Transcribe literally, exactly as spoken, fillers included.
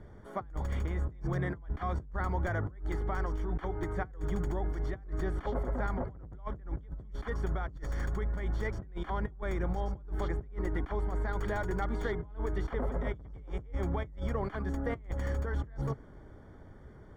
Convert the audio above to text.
Final instinct winning on my dogs primal. Gotta break his spinal. True hope the title. You broke vagina. Just hope for time. I'm on a blog that don't give two shits about you. Quick paycheck and they on their way. The more motherfuckers thinking that they post my SoundCloud, then I'll be straight with the shit for days. You getting hit in ways that you don't understand. Thirst stressful.